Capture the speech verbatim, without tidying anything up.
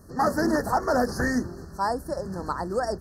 ما فيني اتحمل هالشي. خايفة انه مع الوقت